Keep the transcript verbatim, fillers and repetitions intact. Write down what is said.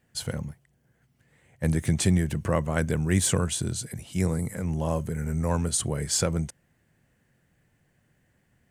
his family, and to continue to provide them resources and healing and love in an enormous way. Seven